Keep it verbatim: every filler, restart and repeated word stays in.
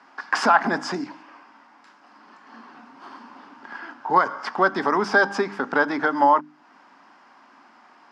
gesegnet sein. Gut, gute Voraussetzung für die Predigt heute Morgen.